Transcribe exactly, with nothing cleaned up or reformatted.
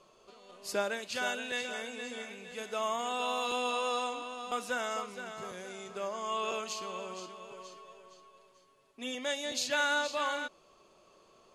سر کله این گدا بازم پیدا شد نیمه شبان